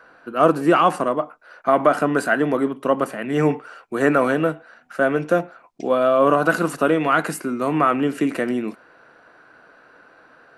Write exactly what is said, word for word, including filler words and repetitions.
الارض دي عفرة بقى، هقعد بقى اخمس عليهم واجيب التراب في عينيهم وهنا وهنا، فاهم انت؟ واروح داخل في طريق معاكس للي هم عاملين فيه الكمين.